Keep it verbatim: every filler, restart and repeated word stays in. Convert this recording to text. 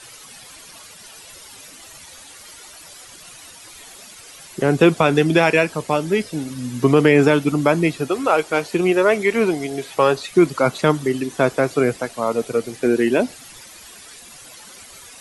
Yani tabii pandemide her yer kapandığı için buna benzer durum ben de yaşadım da arkadaşlarımı yine ben görüyordum, gündüz falan çıkıyorduk. Akşam belli bir saatten sonra yasak vardı hatırladığım kadarıyla.